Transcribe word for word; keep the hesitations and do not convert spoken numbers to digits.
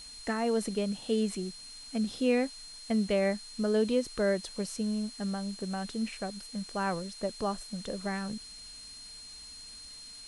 sky was again hazy, and here and there melodious birds were singing among the mountain shrubs and flowers that blossomed around.